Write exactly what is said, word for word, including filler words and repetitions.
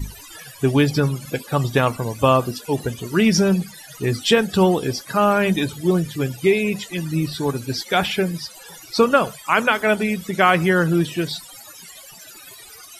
The wisdom that comes down from above is open to reason, is gentle, is kind, is willing to engage in these sort of discussions. So no, I'm not going to be the guy here who's just